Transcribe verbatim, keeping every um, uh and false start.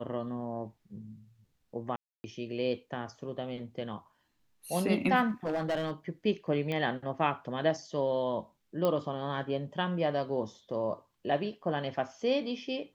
corrono mhmm, o vanno in bicicletta, assolutamente no. Sì, Ogni inf tanto quando erano più piccoli i miei l'hanno fatto, ma adesso loro sono nati entrambi ad agosto. La piccola ne fa sedici